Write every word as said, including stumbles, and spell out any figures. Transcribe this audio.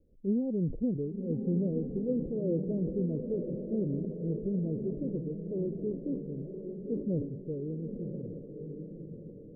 We had intended, as you know, to wait till I had gone through my corporate training and obtain my certificate so as to assist them if necessary in this regard.